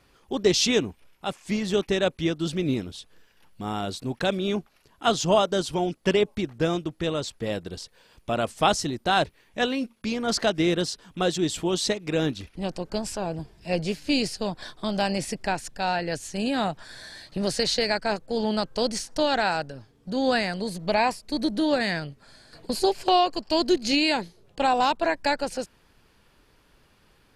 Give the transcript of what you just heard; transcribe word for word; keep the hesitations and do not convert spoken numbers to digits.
O destino, a fisioterapia dos meninos. Mas no caminho, as rodas vão trepidando pelas pedras. Para facilitar, ela empina as cadeiras, mas o esforço é grande. Já estou cansada. É difícil andar nesse cascalho assim, ó, e você chegar com a coluna toda estourada, doendo, os braços tudo doendo. O sufoco todo dia, para lá, para cá com essas...